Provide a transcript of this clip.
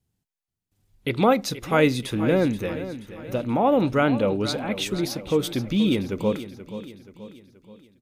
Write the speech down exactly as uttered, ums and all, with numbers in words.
It might surprise you to learn then that Marlon Brando was actually supposed to be in The Godfather.